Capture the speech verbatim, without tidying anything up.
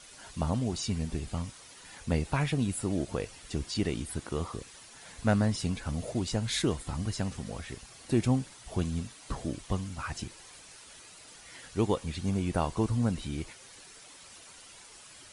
盲目信任对方，每发生一次误会就积累一次隔阂，慢慢形成互相设防的相处模式，最终婚姻土崩瓦解。如果你是因为遇到沟通问题